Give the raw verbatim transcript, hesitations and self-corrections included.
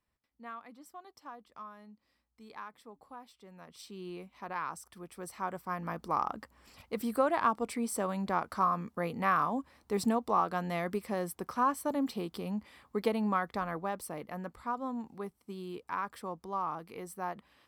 Now, I just want to touch on the actual question that she had asked, which was how to find my blog. If you go to apple tree sewing dot com right now, there's no blog on there because the class that I'm taking, we're getting marked on our website. And the problem with the actual blog is that